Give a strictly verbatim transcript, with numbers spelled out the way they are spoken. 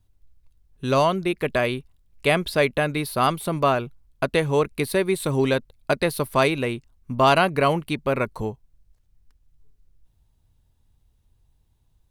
Lawn ਦੀ ਕਟਾਈ, ਕੈਂਪ-ਸਾਈਟਾਂ ਦੀ ਸਾਂਭ-ਸੰਭਾਲ ਅਤੇ ਹੋਰ ਕਿਸੇ ਵੀ ਸਹੂਲਤ ਅਤੇ ਸਫ਼ਾਈ ਲਈ ਬਾਰਾਂ ਗਰਾਊਂਡਕੀਪਰ ਰੱਖੋ।